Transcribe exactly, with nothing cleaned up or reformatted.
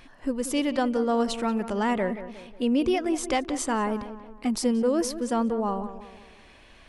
who was seated on the lowest rung of the ladder, immediately stepped aside, and soon Louis was on the wall.